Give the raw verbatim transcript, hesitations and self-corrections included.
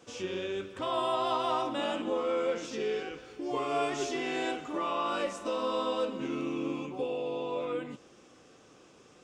Worship, come and worship, worship Christ the newborn.